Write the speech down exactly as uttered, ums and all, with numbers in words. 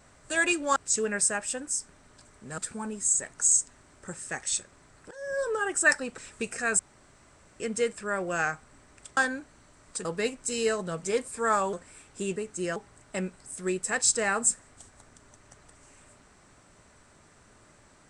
thirty-one, two interceptions, no, twenty-six, perfection. Well, not exactly, because he did throw uh, one, to no big deal, no, did throw, he big deal, and three touchdowns.